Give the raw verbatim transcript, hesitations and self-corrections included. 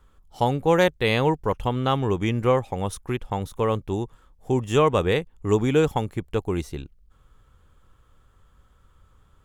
শংকৰে তেওঁৰ প্ৰথম নাম ৰবীন্দ্ৰৰ সংস্কৃত সংস্কৰণটো সূৰ্য্যৰ বাবে ৰবিলৈ সংক্ষিপ্ত কৰিছিল।